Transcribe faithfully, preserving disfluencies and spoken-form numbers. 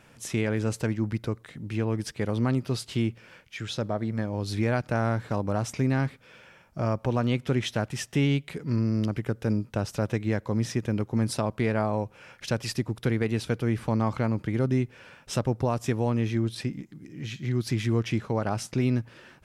Cieľ je zastaviť úbytok biologickej rozmanitosti, či už sa bavíme o zvieratách alebo rastlinách. Podľa niektorých štatistík, napríklad ten, tá stratégia komisie, ten dokument sa opiera o štatistiku, ktorý vedie Svetový fond na ochranu prírody, sa populácie voľne žijúci, žijúcich živočíchov a rastlín